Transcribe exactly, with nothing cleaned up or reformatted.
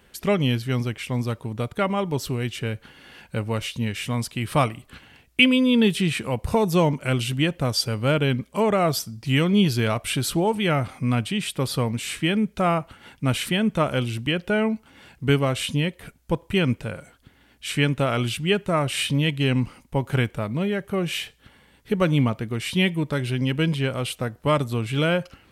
stronie Związek Ślązaków kropka com albo słuchajcie właśnie Śląskiej Fali. Imieniny dziś obchodzą Elżbieta Seweryn oraz Dionizy, a przysłowia na dziś to są święta, na święta Elżbietę bywa śnieg podpięte. Święta Elżbieta śniegiem pokryta. No jakoś chyba nie ma tego śniegu, także nie będzie aż tak bardzo źle.